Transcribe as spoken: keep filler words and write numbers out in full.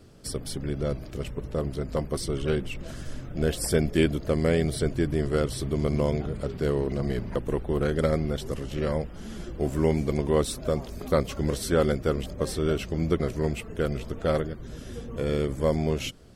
Essa possibilidade de transportarmos então passageiros neste sentido também, no sentido inverso do Menong até o Namibe. A procura é grande nesta região, o volume de negócio, tanto, tanto comercial em termos de passageiros como de nos volumes pequenos de carga, eh, vamos